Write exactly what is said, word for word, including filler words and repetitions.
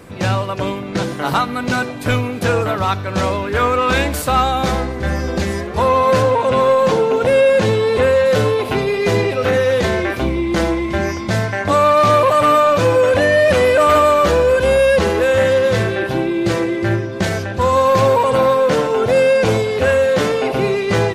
Yellow moon, humming a tune to the rock and roll yodeling song. Oh, dee dee dee, oh, dee oh, dee dee, oh, dee.